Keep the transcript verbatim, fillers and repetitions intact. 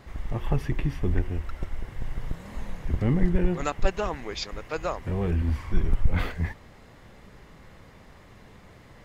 Ah, c'est qui ça derrière? Y'a pas un mec derrière? On a pas d'armes, wesh, on a pas d'armes. Ah ouais, je sais.